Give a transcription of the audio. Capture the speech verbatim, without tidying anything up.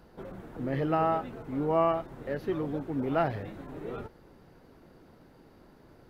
महिला, युवा ऐसे लोगों को मिला है